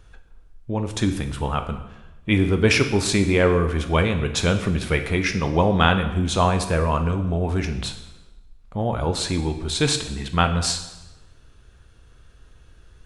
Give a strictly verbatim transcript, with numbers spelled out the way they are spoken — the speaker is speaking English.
One of two things will happen. Either the bishop will see the error of his way and return from his vacation a well man in whose eyes there are no more visions, or else he will persist in his madness